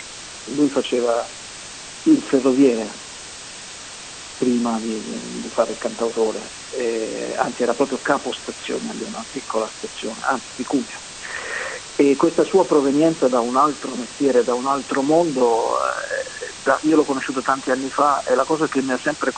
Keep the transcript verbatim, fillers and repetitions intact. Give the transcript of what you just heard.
lui faceva il ferroviere prima di, di fare il cantautore, eh, anzi era proprio capostazione a una piccola stazione, anzi di Cuneo. E questa sua provenienza da un altro mestiere, da un altro mondo, eh, da, io l'ho conosciuto tanti anni fa, e la cosa che mi ha sempre